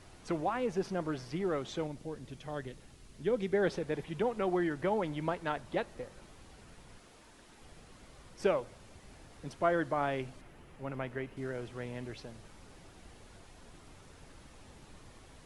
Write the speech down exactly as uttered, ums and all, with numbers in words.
So why is this number zero so important to target? Yogi Berra said that if you don't know where you're going, you might not get there. So, inspired by one of my great heroes, Ray Anderson,